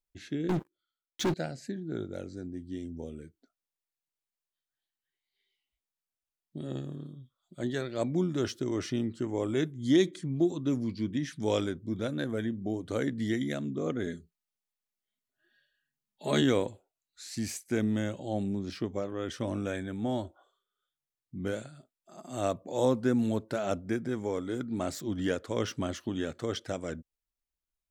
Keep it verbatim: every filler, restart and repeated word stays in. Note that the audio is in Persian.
میشه چه تأثیری داره در زندگی این والد؟ اگر قبول داشته باشیم که والد یک بعد وجودیش والد بودنه ولی بعدهای دیگه‌ای هم داره، آیا سیستم آموزش و پرورش آنلاین ما به ابعاد متعدد والد، مسئولیت‌هاش، مشغولیت‌هاش توجه